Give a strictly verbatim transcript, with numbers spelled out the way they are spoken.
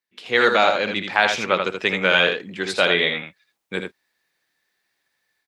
care about and be passionate about the thing that you're studying.